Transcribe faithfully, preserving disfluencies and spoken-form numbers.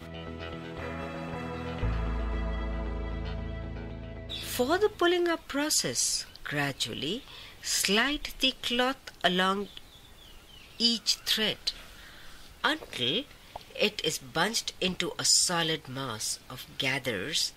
For the pulling up process, gradually slide the cloth along each thread until it is bunched into a solid mass of gathers